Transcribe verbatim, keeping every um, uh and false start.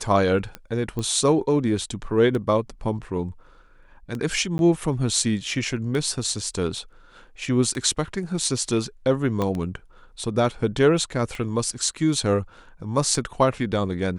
tired, and it was so odious to parade about the pump room. And if she moved from her seat, she should miss her sisters. She was expecting her sisters every moment, so that her dearest Catherine must excuse her and must sit quietly down again.